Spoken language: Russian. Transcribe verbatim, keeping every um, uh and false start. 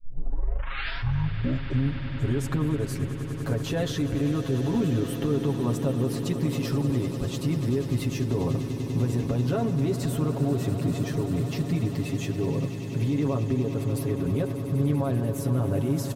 Резко выросли. Кратчайшие перелеты в Грузию стоят около ста двадцати тысяч рублей, почти две тысячи долларов. В Азербайджан двести сорок восемь тысяч рублей, четыре тысячи долларов. В Ереван билетов на среду нет, минимальная цена на рейс